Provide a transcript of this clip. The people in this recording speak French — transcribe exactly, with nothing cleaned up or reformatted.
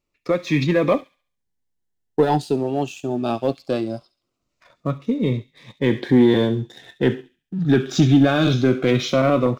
Toi, tu vis là-bas? Ouais, en ce moment, je suis au Maroc d'ailleurs. OK. Et puis, euh, et le petit village de pêcheurs, donc